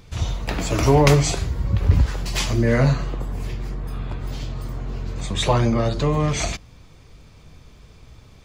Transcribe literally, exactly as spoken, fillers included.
Some drawers, a mirror, some sliding glass doors.